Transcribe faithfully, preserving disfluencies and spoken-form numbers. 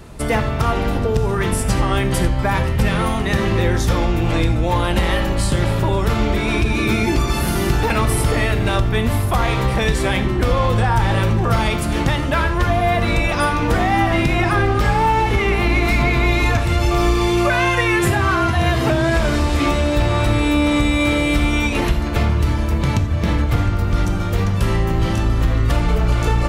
Step up or it's time to back down, and there's only one answer for me. And I'll stand up and fight, cause I know that I'm right. And I'm ready, I'm ready, I'm ready. Ready as I'll ever